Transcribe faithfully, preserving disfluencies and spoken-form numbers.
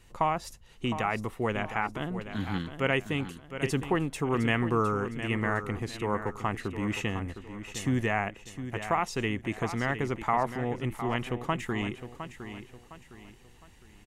Holocaust. He died before that happened. Mm-hmm. But I think it's important to remember the American historical contribution to that atrocity, because America is a powerful, influential country.